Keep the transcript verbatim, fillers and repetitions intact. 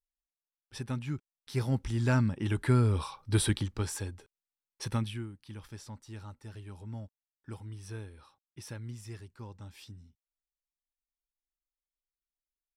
C'est un Dieu qui remplit l'âme et le cœur de ceux qu'il possède. C'est un Dieu qui leur fait sentir intérieurement leur misère et sa miséricorde infinie.